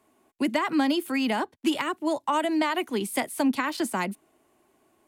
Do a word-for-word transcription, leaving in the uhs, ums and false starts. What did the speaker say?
With that money freed up, the app will automatically set some cash aside